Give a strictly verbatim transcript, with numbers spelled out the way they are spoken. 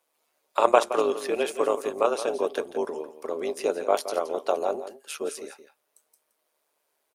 Ambas producciones fueron filmadas en Gotemburgo, provincia de Västra Götaland, Suecia.